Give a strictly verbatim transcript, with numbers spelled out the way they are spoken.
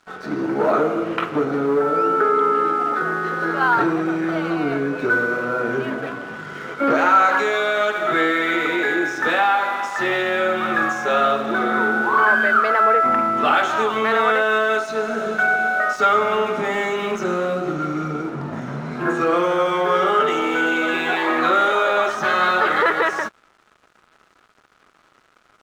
ที่วันเมื่อไรเกิด Back in base, back in the subway. Flash the message, some things are good. So